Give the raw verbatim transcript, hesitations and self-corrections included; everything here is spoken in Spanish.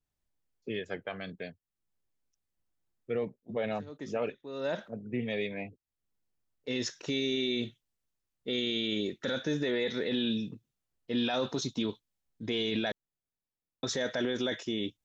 Sí, exactamente. Pero Un bueno, consejo que sí ya, te puedo dar dime, dime. es que eh, trates de ver el, el lado positivo de la, o sea, tal vez la que